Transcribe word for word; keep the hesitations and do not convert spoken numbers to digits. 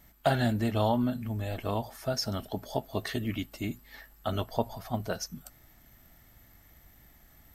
Alain Delorme nous met alors face à notre propre crédulité, à nos propres fantasmes.